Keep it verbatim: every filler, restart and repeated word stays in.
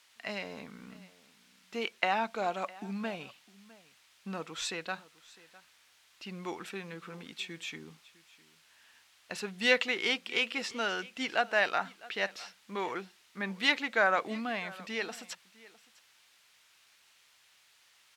øhm, det er at gøre dig umage, når du sætter dine mål for din økonomi i tyve tyve. Altså virkelig ikke, ikke sådan noget dillerdaller, pjat, mål, men virkelig gør dig umage, fordi ellers så